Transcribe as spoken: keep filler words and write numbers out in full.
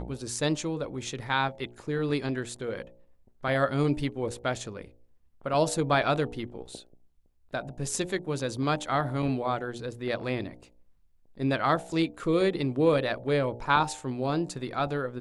it was essential that we should have it clearly understood, by our own people especially, but also by other peoples, that the Pacific was as much our home waters as the Atlantic, and that our fleet could and would at will pass from one to the other of the